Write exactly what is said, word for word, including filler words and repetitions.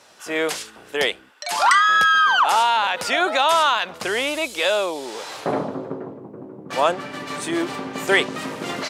two, three. Ah, two gone, three to go. One, two, three.